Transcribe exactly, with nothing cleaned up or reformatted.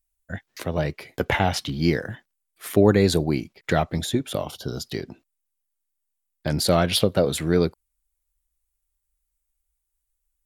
for like the past year, four days a week, dropping soups off to this dude. And so I just thought that was really cool.